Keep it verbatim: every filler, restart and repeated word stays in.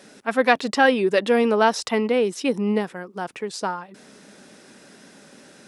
I forgot to tell you that during the last ten days he has never left her side.